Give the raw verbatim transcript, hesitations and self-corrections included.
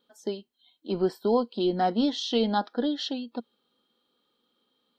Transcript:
и высокие, нависшие над крышей